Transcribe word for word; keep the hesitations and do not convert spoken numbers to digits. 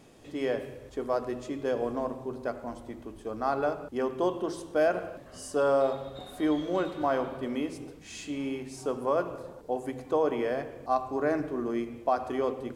Știe ce va decide onor Curtea Constituțională. Eu totuși sper să fiu mult mai optimist și să văd o victorie a curentului patriotic